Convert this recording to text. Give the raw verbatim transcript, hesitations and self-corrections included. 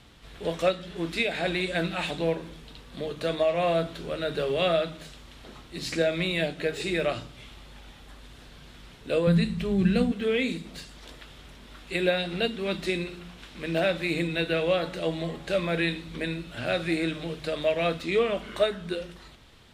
وقد أتيح لي أن أحضر مؤتمرات وندوات إسلامية كثيرة، لوددت لو دعيت إلى ندوة من هذه الندوات أو مؤتمر من هذه المؤتمرات يعقد